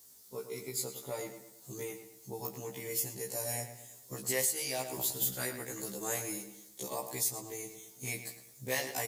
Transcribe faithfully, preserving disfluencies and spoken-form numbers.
और एक एक सब्सक्राइब हमें बहुत मोटिवेशन देता है। और जैसे ही आप सब्सक्राइब बटन को दबाएंगे तो आपके सामने एक बेल